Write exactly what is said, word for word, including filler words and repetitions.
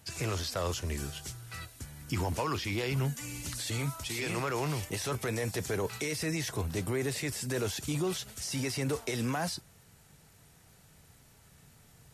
en los Estados Unidos. Y Juan Pablo sigue ahí, ¿no? Sí. Sigue el número uno. Es sorprendente, pero ese disco, The Greatest Hits de los Eagles, sigue siendo el más